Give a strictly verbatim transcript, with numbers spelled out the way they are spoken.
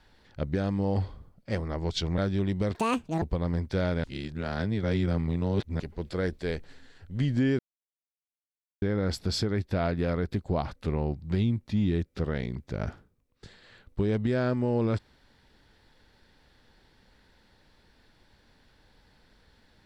Abbiamo è una voce Radio Libertà parlamentare Ilani Raila Minori, che potrete vedere stasera Italia Rete quattro venti e trenta. Poi abbiamo la